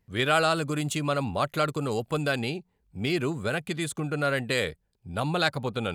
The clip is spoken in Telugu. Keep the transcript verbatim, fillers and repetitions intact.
విరాళాల గురించి మనం మాట్లాడుకున్న ఒప్పందాన్ని మీరు వెనక్కి తీసుకుంటున్నారంటే నమ్మలేకపోతున్నాను.